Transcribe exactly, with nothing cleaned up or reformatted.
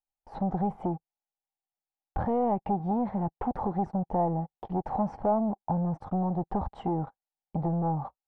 sont dressés, prêts à accueillir la poutre horizontale qui les transforme en instruments de torture et de mort.